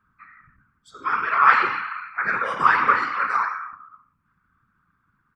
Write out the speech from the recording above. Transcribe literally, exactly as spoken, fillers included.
So, मेरा भाई, अगर वो भाई बड़ी प्रकार